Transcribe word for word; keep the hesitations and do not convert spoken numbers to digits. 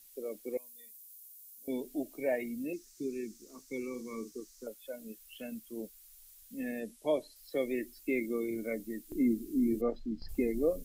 obrony Ukrainy, który apelował o dostarczanie sprzętu postsowieckiego i, radziec- i, i rosyjskiego.